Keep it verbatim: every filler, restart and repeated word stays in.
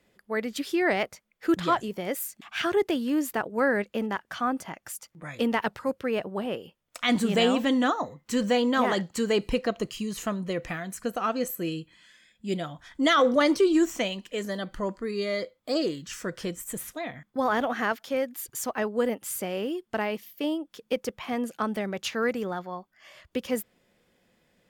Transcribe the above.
Where did you hear it? Who taught yes. you this? How did they use that word in that context? Right. In that appropriate way? And do they know? even know? Do they know? Yeah. Like, do they pick up the cues from their parents? Because obviously, you know. Now, when do you think is an appropriate age for kids to swear? Well, I don't have kids, so I wouldn't say. But I think it depends on their maturity level. Because